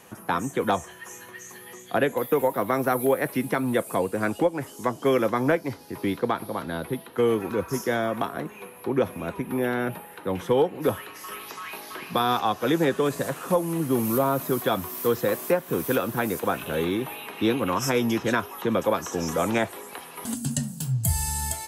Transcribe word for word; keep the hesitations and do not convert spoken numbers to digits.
tám triệu đồng. Ở đây có tôi có cả vang Jaguar S chín trăm nhập khẩu từ Hàn Quốc này, vang cơ là vang next này, thì tùy các bạn, các bạn là thích cơ cũng được, thích uh, bãi cũng được, mà thích uh, dòng số cũng được. Và ở clip này tôi sẽ không dùng loa siêu trầm, tôi sẽ test thử chất lượng âm thanh để các bạn thấy tiếng của nó hay như thế nào. Xin mời các bạn cùng đón nghe.